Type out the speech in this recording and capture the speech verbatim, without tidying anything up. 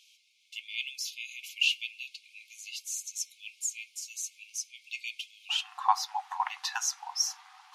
Die Meinungsfreiheit verschwindet angesichts des Grundsatzes eines obligatorischen Kosmopolitismus.